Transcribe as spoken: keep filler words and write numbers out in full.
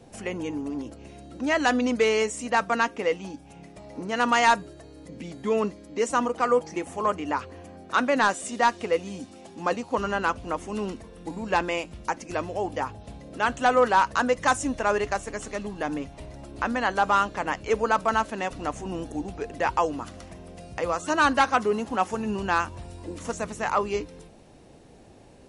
filɛ nin ye ninnu ye. Diɲɛ lamini bɛ sida bana kɛlɛli ɲɛnamaya bidon décembre kalo tile fɔlɔ de la. An bɛna sida kɛlɛli Mali kɔnɔna na kunnafoniw olu lamɛn a tigilamɔgɔw da. N'an tilal'o la an bɛ Kasim Tarawele ka sɛgɛsɛgɛliw lamɛn. An bɛna laban ka na Ebola bana fɛnɛ kunnafoniw k'olu da aw ma. Ayiwa san'an da ka don ni kunnafoni ninnu na u fɛsɛfɛsɛ aw ye.